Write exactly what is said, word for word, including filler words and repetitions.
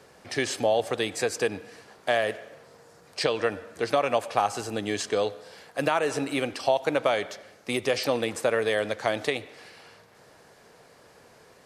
Too small for the existing uh, children. There's not enough classes in the new school. And that isn't even talking about the additional needs that are there in the county.